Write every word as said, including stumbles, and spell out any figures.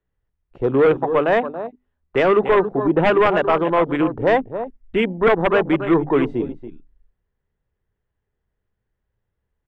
খেলুৱৈসকলে তেওঁলোকৰ সুবিধা লোৱা নেতাজনৰ বিৰুদ্ধে তীব্ৰভাৱে বিদ্ৰোহ কৰিছিল।